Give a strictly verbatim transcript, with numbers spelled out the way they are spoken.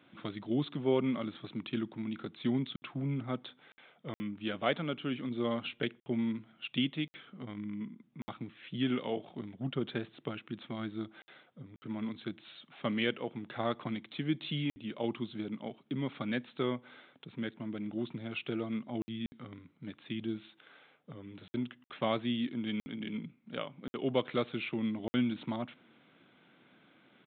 quasi groß geworden, alles was mit Telekommunikation zu tun hat. Ähm, wir erweitern natürlich unser Spektrum stetig, ähm, machen viel auch im Router-Tests beispielsweise, ähm, kümmern uns jetzt vermehrt auch um Car-Connectivity. Die Autos werden auch immer vernetzter, das merkt man bei den großen Herstellern, Audi, ähm, Mercedes. Ähm, das sind quasi in, den, in, den, ja, in der Oberklasse schon rollende Smartphones.